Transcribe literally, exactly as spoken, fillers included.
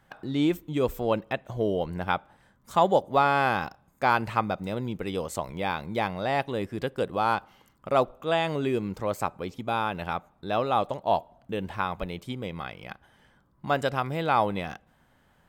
leave your phone at home นะครับเขาบอกว่าการทำแบบนี้มันมีประโยชน์สองอย่างอย่างแรกเลยคือถ้าเกิดว่าเราแกล้งลืมโทรศัพท์ไว้ที่บ้านนะครับแล้วเราต้องออกเดินทางไปในที่ใหม่ๆอ่ะมันจะทำให้เราเนี่ย